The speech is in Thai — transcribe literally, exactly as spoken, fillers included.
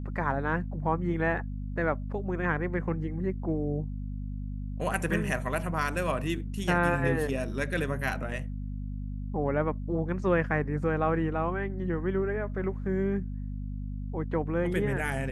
ประกาศแล้วนะกูพร้อมยิงแล้วแต่แบบพวกมึงต่างหากที่เป็นคนยิงไม่ใช่กูโอ้อาจจะเป็นแผนของรัฐบาลด้วยเปล่าที่ที่อยากยิงนิวเคลียร์แล้วก็เลยประกาศไว้โอ้แล้วแบบอูกันซวยใครดีซวยเราดีเราแม่งอยู่ไม่รู้แล้วก็ไปลุกฮือโอ้จบเลยก็เป็นไม่เงี้ยได้